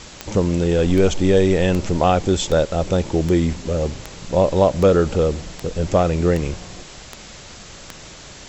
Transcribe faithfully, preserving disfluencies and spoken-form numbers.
from the uh, U S D A and from I F A S that I think will be uh, a lot better to, in fighting greening.